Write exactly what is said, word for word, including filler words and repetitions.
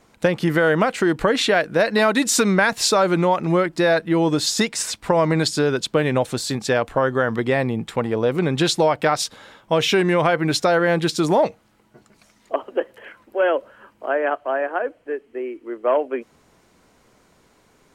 Thank you very much. We appreciate that. Now, I did some maths overnight and worked out you're the sixth Prime Minister that's been in office since our program began in twenty eleven. And just like us, I assume you're hoping to stay around just as long. Oh, well, I, I hope that the revolving